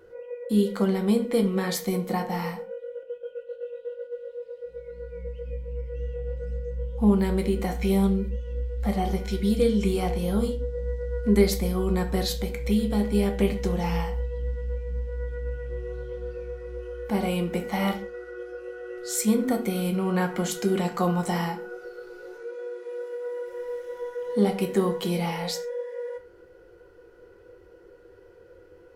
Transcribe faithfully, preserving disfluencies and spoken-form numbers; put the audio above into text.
y con la mente más centrada. Una meditación para recibir el día de hoy desde una perspectiva de apertura. Para empezar, siéntate en una postura cómoda, la que tú quieras.